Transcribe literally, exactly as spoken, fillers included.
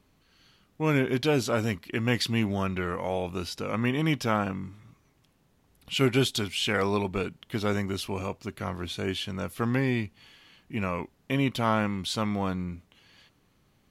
Well, it, it does, I think, it makes me wonder all of this stuff. I mean, anytime, so just to share a little bit, because I think this will help the conversation, that for me, you know, anytime someone